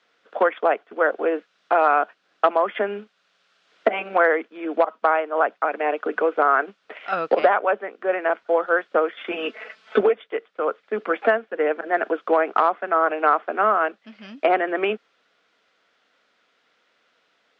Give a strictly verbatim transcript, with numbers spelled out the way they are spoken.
porch lights, where it was uh, a motion thing where you walk by and the light automatically goes on. Oh, okay. Well, that wasn't good enough for her, so she switched it so it's super sensitive, and then it was going off and on and off and on. Mm-hmm. And in the meantime,